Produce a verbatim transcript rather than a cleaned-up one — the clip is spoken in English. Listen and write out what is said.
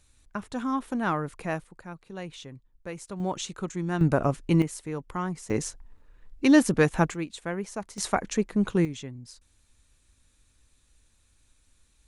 After half an hour of careful calculation, based on what she could remember of Innisfield prices, Elizabeth had reached very satisfactory conclusions.